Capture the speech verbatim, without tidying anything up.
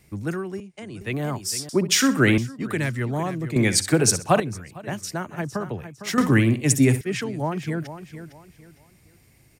literally anything else. With TruGreen, you can have your lawn looking as good as a putting green. That's not hyperbole. TruGreen is the official lawn care